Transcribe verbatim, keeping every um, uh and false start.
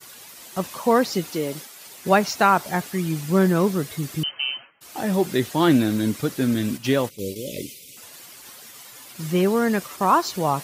Of course it did. Why stop after you've run over two people? I hope they find them and put them in jail for life. They were in a crosswalk.